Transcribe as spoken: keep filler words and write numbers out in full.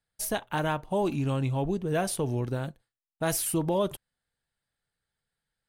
عرب ها و ایرانی ها بود به دست آوردن و ثبات